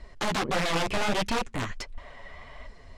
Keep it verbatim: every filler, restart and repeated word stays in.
I don't know how I can undertake that.